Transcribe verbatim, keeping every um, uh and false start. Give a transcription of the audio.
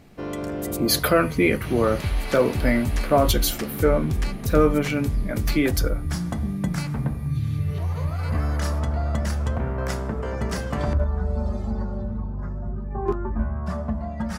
He is currently at work developing projects for film, television, and theatre.